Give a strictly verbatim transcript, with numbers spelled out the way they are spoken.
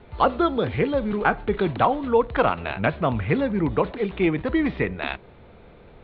අදම හෙළවිරු app එක download කරන්න. නැත්නම් හෙළවිරු dot l k වෙත පිවිසෙන්න.